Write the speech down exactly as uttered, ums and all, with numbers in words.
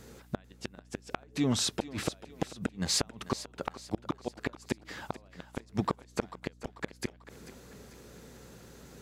Nájdete nás cez iTunes, Spotify, Podbean, SoundCloud a Google Podcasty, ale aj na Facebookovej stránke Podcasty.